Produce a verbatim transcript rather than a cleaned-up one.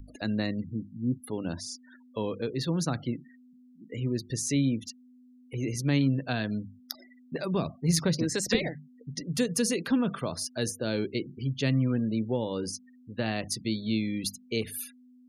and then his youthfulness, or it's almost like he he was perceived. His main, um, well, his question is: do, does it come across as though it, he genuinely was there to be used if